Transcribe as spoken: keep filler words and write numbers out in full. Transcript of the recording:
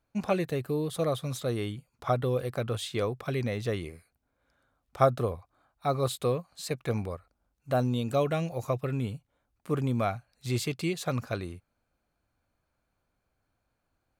ओणम फालिथायखौ सरासनस्रायै भाद' एकादशीआव फालिनाय जायो, भाद्र' (आगस्ट'-सेप्तेम्बर) दाननि गावदां अखाफोरनि पुर्णिमा जिसेथि सानखालि।